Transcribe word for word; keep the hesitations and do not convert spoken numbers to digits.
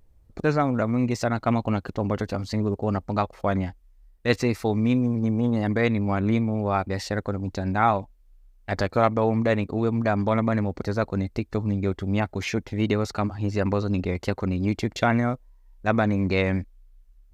poteza muda mwingi sana kama kuna kitu ambacho cha msingi ulikuwa unapanga kufanya. Let's say for mimi ni mimi ambaye ni mwalimu wa biashara kwenye mitandao, natakiwa labda huo muda ni uwe muda ambao labda nimepoteza kwenye TikTok ningeutumia kushoot videos kama hizi ambazo ningewekea kwenye YouTube channel, labda ninge